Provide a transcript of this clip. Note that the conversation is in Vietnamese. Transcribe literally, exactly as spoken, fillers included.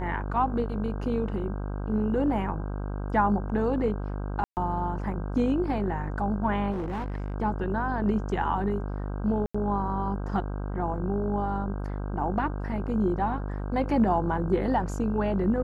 à, có bê bê kiu thì đứa nào cho một đứa đi, uh, thằng Chiến hay là con Hoa gì đó, cho tụi nó đi chợ đi, mua uh, thịt rồi mua uh, đậu bắp hay cái gì đó, mấy cái đồ mà dễ làm xiên que để nướng